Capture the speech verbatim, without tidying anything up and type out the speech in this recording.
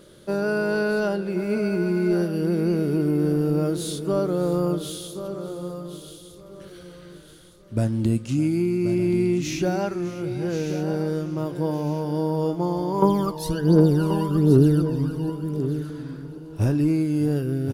علي اصغر بندگی شرح مقامات علی